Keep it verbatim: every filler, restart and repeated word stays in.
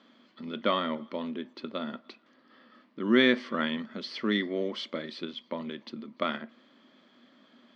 and the dial bonded to that. The rear frame has three wall spacers bonded to the back.